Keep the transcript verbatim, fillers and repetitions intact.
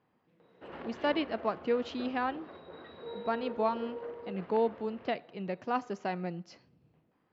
we studied about Teo Chee Hean Bani Buang and Goh Boon Teck in the class assignment